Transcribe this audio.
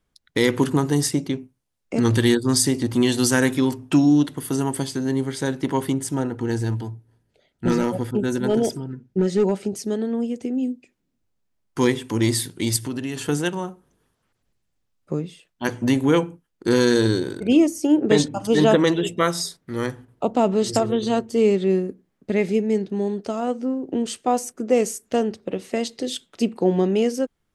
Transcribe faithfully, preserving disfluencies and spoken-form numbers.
É porque não tem sítio. Não Epá, terias um sítio. Tinhas de usar aquilo tudo para fazer uma festa de aniversário, tipo ao fim de semana, por exemplo. Não mas eu dava ao para fim de fazer durante a semana, semana. mas eu ao fim de semana não ia ter miúdos. Pois, por isso, isso poderias fazer lá. Pois. Ah, digo eu. Eh, Seria sim, depende, bastava depende já também do ter, espaço, não é? opa, bastava já ter eh, previamente montado um espaço que desse tanto para festas, tipo com uma mesa.